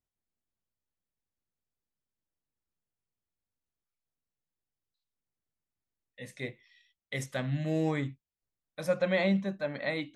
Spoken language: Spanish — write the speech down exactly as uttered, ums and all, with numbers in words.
Es que está muy... O sea, también hay, también hay